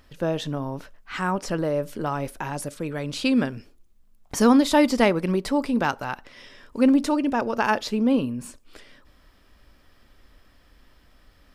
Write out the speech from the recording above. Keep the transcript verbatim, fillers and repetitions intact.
version of how to live life as a free-range human. So on the show today, we're going to be talking about that. We're going to be talking about what that actually means.